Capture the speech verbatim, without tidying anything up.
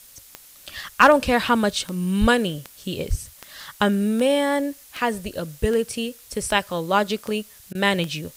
I don't care how much money he is. A man has the ability to psychologically manage you.